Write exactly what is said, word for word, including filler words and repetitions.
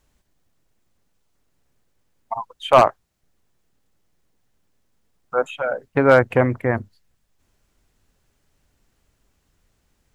شعر. باشا كده كام كام؟